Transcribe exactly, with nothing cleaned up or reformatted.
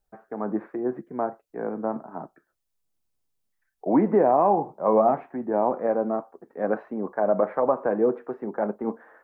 que é uma defesa e que marque que é andar rápido. O ideal, eu acho que o ideal era, na, era assim, o cara baixar o batalhão, tipo assim, o cara tem o,